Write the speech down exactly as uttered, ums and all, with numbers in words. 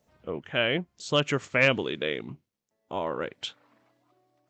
Okay. Select your family name. All right.